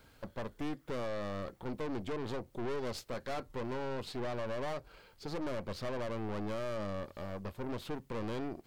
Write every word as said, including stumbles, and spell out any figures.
El partit eh, contra el Mitjons, el color destacat, però no s'hi va elevar. La setmana passada van guanyar eh, de forma sorprenent